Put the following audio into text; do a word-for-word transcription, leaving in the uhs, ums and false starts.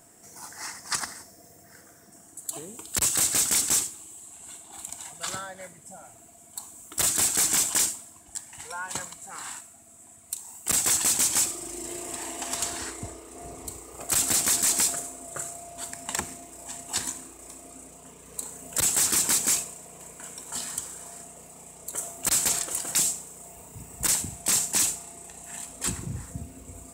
Okay. On the line every time. Line every time.